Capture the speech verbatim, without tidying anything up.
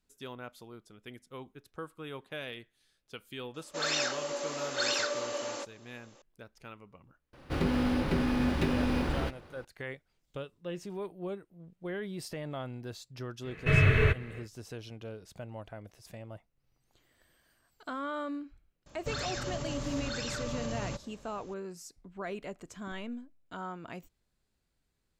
deal in absolutes, and I think it's oh, it's perfectly okay to feel this way and love what's going on, and also feel and say, man, that's kind of a bummer. Yeah, John, that, that's great. But Lacey, what what where you stand on this George Lucas and his decision to spend more time with his family? Um, I think ultimately he made the decision that he thought was right at the time. Um, I. Th-